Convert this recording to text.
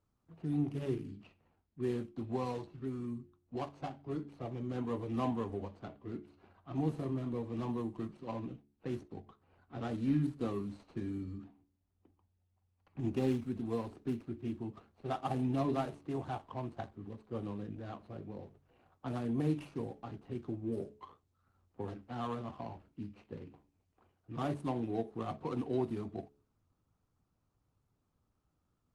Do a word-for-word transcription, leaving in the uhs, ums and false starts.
to engage with the world through WhatsApp groups. I'm a member of a number of WhatsApp groups. I'm also a member of a number of groups on Facebook, and I use those to engage with the world, speak with people, so that I know that I still have contact with what's going on in the outside world. And I make sure I take a walk for an hour and a half each day. A nice long walk where I put an audio book